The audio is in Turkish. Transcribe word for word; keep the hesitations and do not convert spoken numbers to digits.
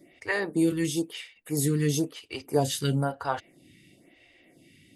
Biyolojik, fizyolojik ihtiyaçlarına karşı